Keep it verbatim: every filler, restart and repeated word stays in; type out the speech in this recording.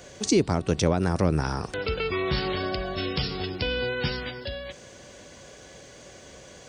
जी भारतो जवाना रोना